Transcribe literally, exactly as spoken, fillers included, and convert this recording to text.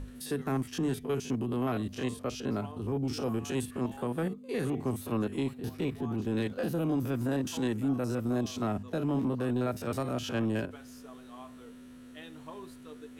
se tam w czynie społecznym budowali, część Spaszyna z Boguszowy, część z Piątkowej. Jest ukłon w stronę ich, jest piękny budynek, jest remont wewnętrzny, winda zewnętrzna, termomodernizacja, zadaszenie.